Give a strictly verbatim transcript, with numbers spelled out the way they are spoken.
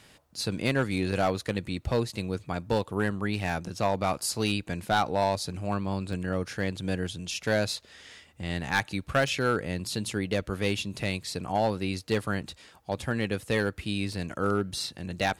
some interviews that I was going to be posting with my book, R E M Rehab, that's all about sleep and fat loss and hormones and neurotransmitters and stress and acupressure and sensory deprivation tanks and all of these different alternative therapies and herbs and adaptive